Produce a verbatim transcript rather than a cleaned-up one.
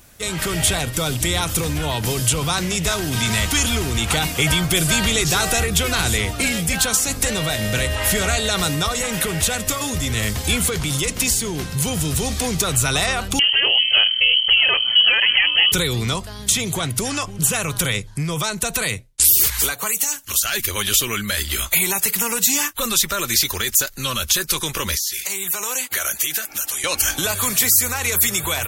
In concerto al Teatro Nuovo Giovanni da Udine per l'unica ed imperdibile data regionale. Il diciassette novembre Fiorella Mannoia in concerto a Udine. Info e biglietti su w w w punto azalea punto it. trentuno cinquantuno zero tre novantatré. La qualità? Lo sai che voglio solo il meglio. E la tecnologia? Quando si parla di sicurezza non accetto compromessi. E il valore? Garantita da Toyota. La concessionaria Finiguerra